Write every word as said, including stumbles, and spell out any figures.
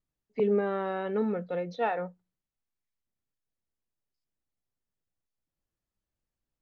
Film eh, non molto leggero.